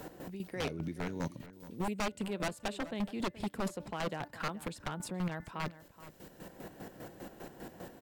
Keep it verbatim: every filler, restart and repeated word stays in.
It'd be great. That would be very welcome. We'd like to give a special thank you to Pico Supply dot com for sponsoring our pod.